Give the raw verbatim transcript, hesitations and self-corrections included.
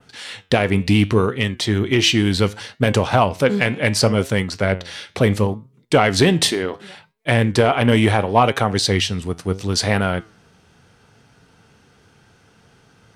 diving deeper into issues of mental health and, mm-hmm. and, and some of the things that Plainville dives into. And uh, I know you had a lot of conversations with, with Liz Hannah